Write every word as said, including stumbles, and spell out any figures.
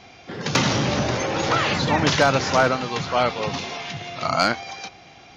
Stormy's gotta slide under those fireballs. Alright.